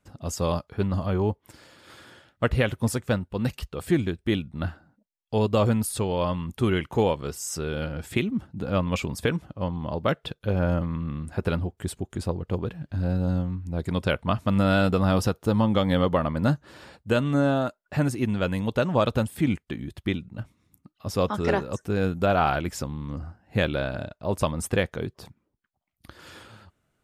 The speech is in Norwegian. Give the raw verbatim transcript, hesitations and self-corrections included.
Altså, hun har jo vært helt konsekvent på å nekte å fylle ut bildene. Og da hun så um, Toril Koves uh, film, animasjonsfilm om Albert, um, heter den Hokus Pokus Albert Over, uh, det har jeg ikke notert meg, men uh, den har jeg jo sett mange ganger med barna mine. Den, uh, hennes innvending mot den var at den fylte ut bildene. Altså at, at uh, der er liksom hele, alt sammen streka ut.